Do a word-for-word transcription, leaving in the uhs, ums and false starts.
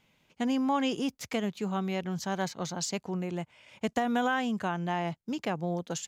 Ja niin moni itkenyt Juha Miedon sadasosa sekunnille, että emme lainkaan näe, mikä muutos